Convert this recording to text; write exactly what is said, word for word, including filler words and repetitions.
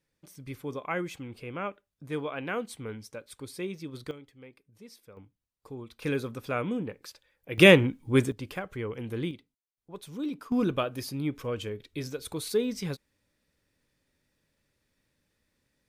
Before The Irishman came out, there were announcements that Scorsese was going to make this film called Killers of the Flower Moon next, again with DiCaprio in the lead. What's really cool about this new project is that Scorsese has